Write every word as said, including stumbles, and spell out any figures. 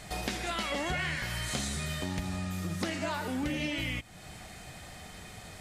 They got rats, they got weed,